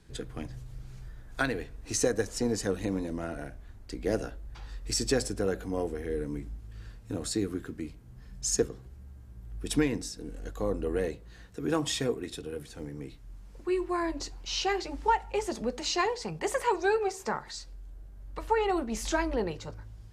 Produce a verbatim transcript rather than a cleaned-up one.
What's your point? Anyway, he said that seeing as how him and your ma are together, he suggested that I come over here and we, you know, see if we could be civil. Which means, according to Ray, that we don't shout at each other every time we meet. We weren't shouting. What is it with the shouting? This is how rumours start. Before you know, we'll be strangling each other.